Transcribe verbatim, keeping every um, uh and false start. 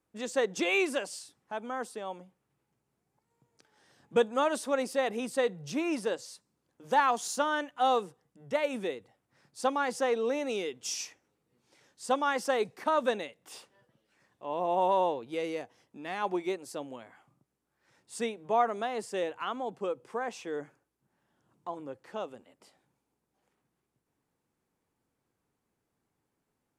He just said, Jesus, have mercy on me. But notice what he said. He said, Jesus, thou son of David. Somebody say lineage. Somebody say covenant. Oh, yeah, yeah. Now we're getting somewhere. See, Bartimaeus said, I'm going to put pressure on the covenant.